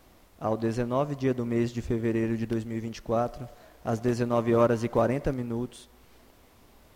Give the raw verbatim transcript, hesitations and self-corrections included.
Ao dezenove dia do mês de fevereiro de dois mil e vinte e quatro, às dezenove horas e quarenta minutos,